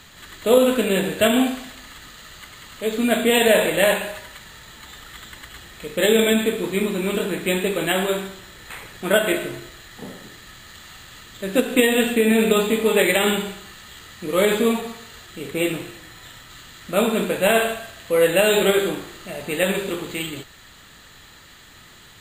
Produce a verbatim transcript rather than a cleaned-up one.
Todo lo que necesitamos es una piedra de afilar que previamente pusimos en un recipiente con agua un ratito. Estas piedras tienen dos tipos de grano, grueso y fino. Vamos a empezar por el lado grueso, a afilar nuestro cuchillo.